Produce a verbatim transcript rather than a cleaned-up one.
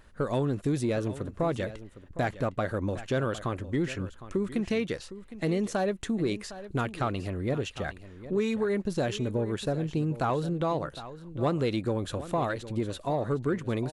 Her own enthusiasm for the project, backed up by her most generous contribution, proved contagious, and inside of two weeks, not counting Henrietta's check, we were in possession of over seventeen thousand dollars, one lady going so far as to give us all her bridge winnings